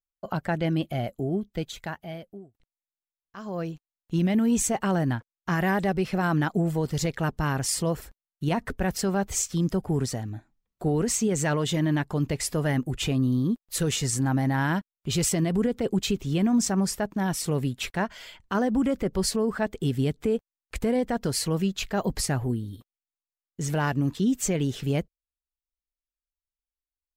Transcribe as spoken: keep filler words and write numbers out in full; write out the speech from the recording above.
akademie e u tečka e u. Ahoj, jmenuji se Alena a ráda bych vám na úvod řekla pár slov, jak pracovat s tímto kurzem. Kurz je založen na kontextovém učení, což znamená, že se nebudete učit jenom samostatná slovíčka, ale budete poslouchat i věty, které tato slovíčka obsahují. Zvládnutí celých vět